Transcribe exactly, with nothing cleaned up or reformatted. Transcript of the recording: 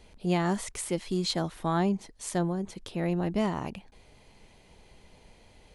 He asks if he shall find someone to carry my bag.